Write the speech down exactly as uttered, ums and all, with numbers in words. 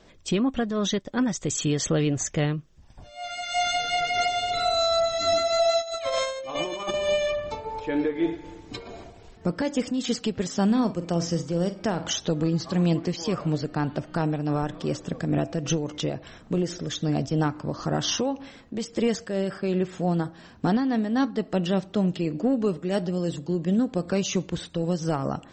Тему продолжит Анастасия Славинская. Пока технический персонал пытался сделать так, чтобы инструменты всех музыкантов камерного оркестра Камерата Джорджия были слышны одинаково хорошо, без треска, эха или фона, Манана Менабде, поджав тонкие губы, вглядывалась в глубину пока еще пустого зала.